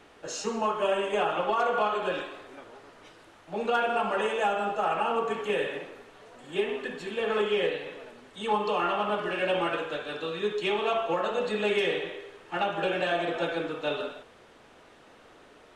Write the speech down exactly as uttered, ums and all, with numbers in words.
ಶಿವಮೊಗ್ಗ ಹಲವಾರು ಭಾಗದಲ್ಲಿ ಮುಂಗಾರಿನ ಮಳೆಯಲ್ಲಿ ಆದಂತಹ ಅನಾಹುತಕ್ಕೆ ಎಂಟು ಜಿಲ್ಲೆಗಳಿಗೆ ಈ ಒಂದು ಹಣವನ್ನು ಬಿಡುಗಡೆ ಮಾಡಿರ್ತಕ್ಕಂಥದ್ದು. ಇದು ಕೇವಲ ಕೊಡಗು ಜಿಲ್ಲೆಗೆ ಹಣ ಬಿಡುಗಡೆ ಆಗಿರ್ತಕ್ಕಂಥದ್ದಲ್ಲ.